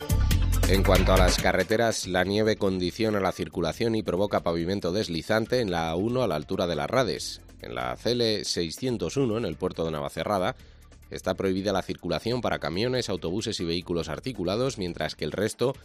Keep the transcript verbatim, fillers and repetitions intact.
En cuanto a las carreteras, la nieve condiciona la circulación y provoca pavimento deslizante en la A uno a la altura de las Rades. En la C L seiscientos uno, en el puerto de Navacerrada, está prohibida la circulación para camiones, autobuses y vehículos articulados, mientras que el resto